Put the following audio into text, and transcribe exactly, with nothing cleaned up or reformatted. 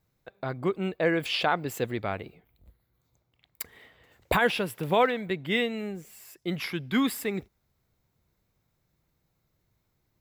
A guten Erev Shabbos, everybody. Parshas Devarim begins introducing